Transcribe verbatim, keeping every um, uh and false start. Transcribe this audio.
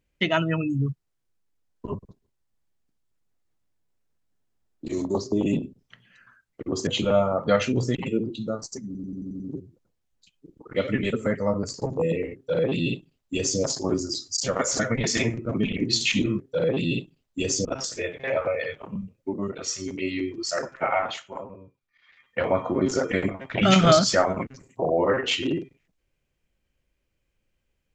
chegar no mesmo nível. Eu gostei, eu gostei da, eu acho que eu gostei do que da segunda, porque a primeira foi aquela descoberta e, e assim, as coisas, você já vai, você vai conhecendo também o estilo, tá? E, e assim, a série, ela é um humor, assim, meio sarcástico, é uma coisa, é uma crítica Aham. social muito forte,